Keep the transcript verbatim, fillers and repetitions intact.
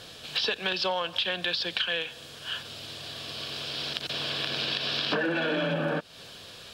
Cette maison tient de secrets.